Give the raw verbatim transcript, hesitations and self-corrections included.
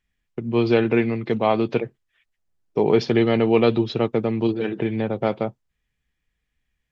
फिर बुज एल्ड्रिन उनके बाद उतरे, तो इसलिए मैंने बोला दूसरा कदम बुज एल्ड्रिन ने रखा था।